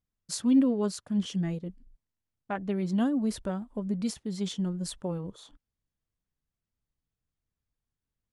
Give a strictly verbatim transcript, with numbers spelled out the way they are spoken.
The swindle was consummated, but there is no whisper of the disposition of the spoils.